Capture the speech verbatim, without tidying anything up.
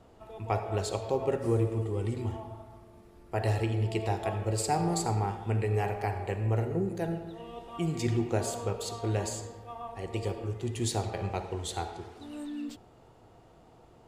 empat belas Oktober dua ribu dua puluh lima. Pada hari ini kita akan bersama-sama mendengarkan dan merenungkan Injil Lukas bab sebelas ayat tiga puluh tujuh sampai empat puluh satu.